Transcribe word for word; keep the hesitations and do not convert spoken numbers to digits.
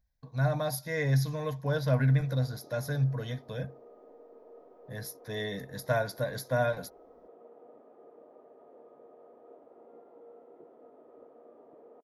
Nada más que esos no los puedes abrir mientras estás en proyecto, ¿eh? Este, está, está, está,